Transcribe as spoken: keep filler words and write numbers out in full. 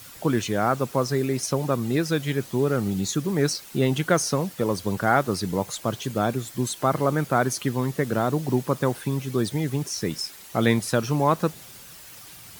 colegiado após a eleição da mesa diretora no início do mês e a indicação pelas bancadas e blocos partidários dos parlamentares que vão integrar o grupo até o fim de dois mil e vinte e seis. Além de Sérgio Mota,